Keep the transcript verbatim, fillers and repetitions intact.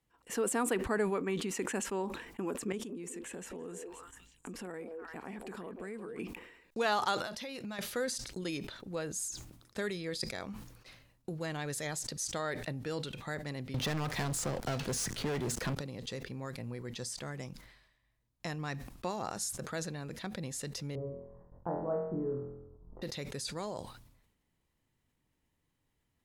So it sounds like part of what made you successful and what's making you successful is, I'm sorry, I have to call it bravery. Well, I'll, I'll tell you, my first leap was thirty years ago when I was asked to start and build a department and be general counsel of the securities company at J P Morgan. We were just starting. And my boss, the president of the company, said to me, I'd like you to take this role.